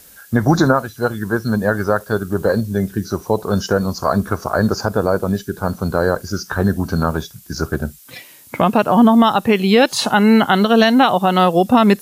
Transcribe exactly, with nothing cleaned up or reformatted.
Eine gute Nachricht wäre gewesen, wenn er gesagt hätte, wir beenden den Krieg sofort und stellen unsere Angriffe ein. Das hat er leider nicht getan. Von daher ist es keine gute Nachricht, diese Rede. Trump hat auch nochmal appelliert an andere Länder, auch an Europa, mit